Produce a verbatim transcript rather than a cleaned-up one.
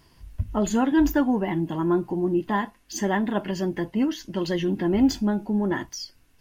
Els òrgans de govern de la Mancomunitat seran representatius dels ajuntaments mancomunats.